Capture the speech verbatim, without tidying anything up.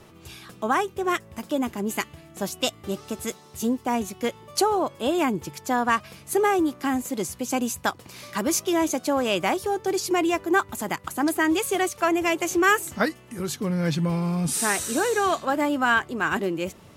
お相手は竹中美沙、そして熱血賃貸塾超ええやん塾長は住まいに関するスペシャリスト、株式会社超えい代表取締役の長田修さんです。よろしくお願いいたします。はい、よろしくお願いします。はい、いろいろ話題は今あるんです。